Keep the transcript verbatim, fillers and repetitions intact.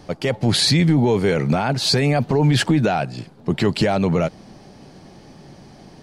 que é possível governar sem a promiscuidade, porque o que há no Brasil